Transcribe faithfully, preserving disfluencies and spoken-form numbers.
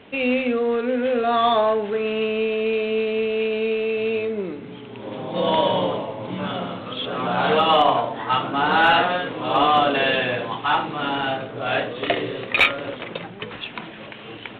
العظيم اللهم صل على محمد وآل محمد.